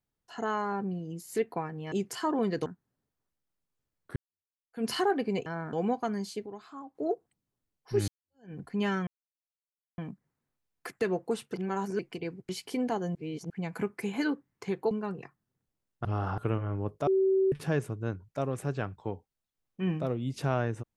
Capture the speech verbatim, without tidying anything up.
사람이 있을 거 아니야. 이 차로 이제 넘 그 그럼 차라리 그냥 넘어가는 식으로 하고 음. 후식은 그냥 그때 먹고 싶은 말하들끼리 뭐 시킨다든지 그냥 그렇게 해도 될 생각이야. 아, 그러면 뭐 따로 일 차에서는 따로 사지 않고 응, 따로 이 차에서